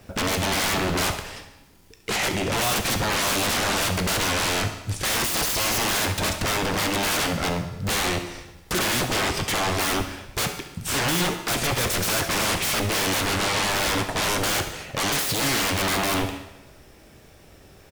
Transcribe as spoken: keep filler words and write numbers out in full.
You know, a lot of people are already looking at the better fantasy season act as part of the regular. I'm very pleased with the program. But for me, I think that's exactly what it should be. You never know how to quarterback. And this year, I mean,